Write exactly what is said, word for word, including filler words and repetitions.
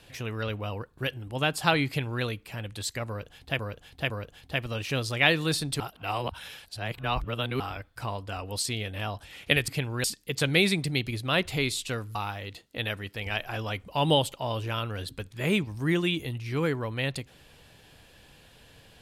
actually really well written. Well, that's how you can really kind of discover it, type of it, type of it, type of those shows. Like I listened to uh, called uh, "We'll See You in Hell," and it can re- it's amazing to me because my tastes are wide and everything. I, I like almost all genres, but they really enjoy romantic.